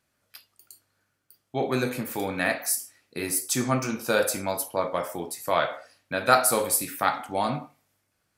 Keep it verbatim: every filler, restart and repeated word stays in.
What we're looking for next is two hundred thirty multiplied by forty-five. Now that's obviously fact one.